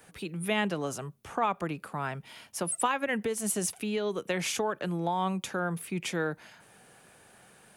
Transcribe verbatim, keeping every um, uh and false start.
Pete, vandalism, property crime. So five hundred businesses feel that they're short in long-term future